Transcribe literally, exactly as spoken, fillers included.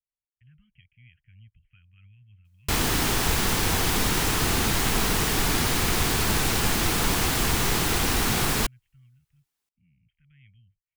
La banque Q est reconnue pour faire valoir vos avoirs. C'était bien beau.